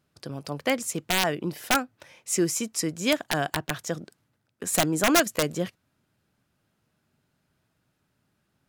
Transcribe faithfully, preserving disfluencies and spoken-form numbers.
en tant que tel, c'est pas une fin. C'est aussi de se dire, euh, à partir de sa mise en œuvre, c'est-à-dire